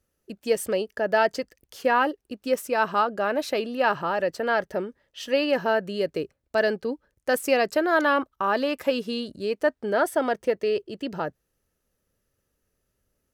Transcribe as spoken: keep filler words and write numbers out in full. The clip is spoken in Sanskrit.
इत्यस्मै कदाचित् ख्याल् इत्यस्याः गानशैल्याः रचनार्थं श्रेयः दीयते, परन्तु तस्य रचनानाम् आलेखैः एतत् न समर्थ्यते इति भाति।